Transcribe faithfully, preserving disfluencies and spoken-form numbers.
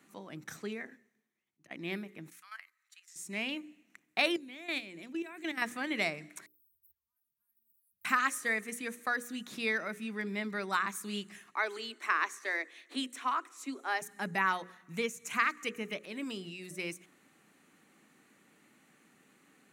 full and clear, dynamic and fun. In Jesus' name, amen. And we are going to have fun today. Pastor, if it's your first week here, or if you remember last week, our lead pastor, he talked to us about this tactic that the enemy uses